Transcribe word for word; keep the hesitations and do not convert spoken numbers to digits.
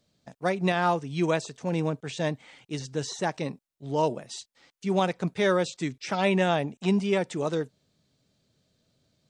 Right now, the U S at twenty-one percent is the second lowest. If you want to compare us to China and India, to other